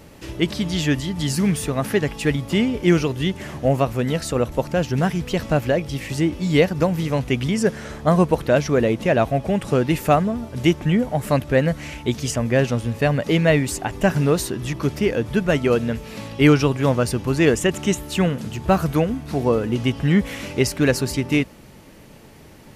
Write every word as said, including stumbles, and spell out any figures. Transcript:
Et qui dit jeudi dit zoom sur un fait d'actualité, et aujourd'hui on va revenir sur le reportage de Marie-Pierre Pavlac diffusé hier dans Vivante Église, un reportage où elle a été à la rencontre des femmes détenues en fin de peine et qui s'engagent dans une ferme Emmaüs à Tarnos du côté de Bayonne. Et aujourd'hui on va se poser cette question du pardon pour les détenus. Est-ce que la société